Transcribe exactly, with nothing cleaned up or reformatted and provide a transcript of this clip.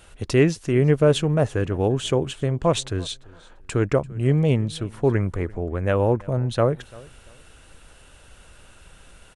It is the universal method of all sorts of impostors to adopt new means of fooling people when their old ones are expired.